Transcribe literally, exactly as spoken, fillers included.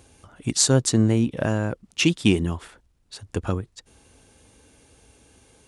"It's certainly uh, cheeky enough," said the poet.